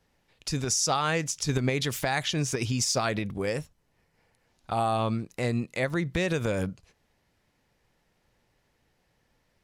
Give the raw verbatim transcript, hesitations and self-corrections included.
to the sides, to the major factions that he sided with. Um, and every bit of the